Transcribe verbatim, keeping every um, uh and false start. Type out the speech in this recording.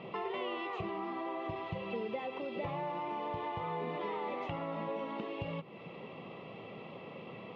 Туда, куда